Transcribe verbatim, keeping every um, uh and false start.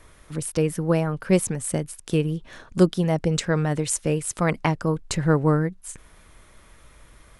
Never stays away on Christmas," said Kitty, looking up into her mother's face for an echo to her words.